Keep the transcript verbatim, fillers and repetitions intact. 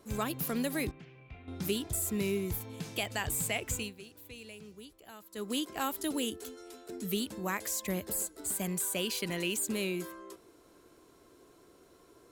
right from the root. Veet Smooth. Get that sexy Veet feeling week after week after week. Veet Wax Strips. Sensationally smooth.